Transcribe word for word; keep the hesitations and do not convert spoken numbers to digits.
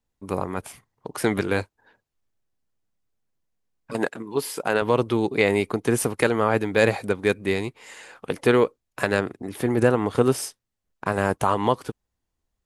ده عامة، اقسم بالله. انا بص، انا برضو يعني كنت لسه بتكلم مع واحد امبارح ده بجد يعني. قلت له انا الفيلم ده لما خلص انا تعمقت